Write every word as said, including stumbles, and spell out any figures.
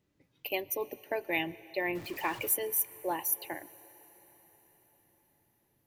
Cancelled the program during Dukakis's last term.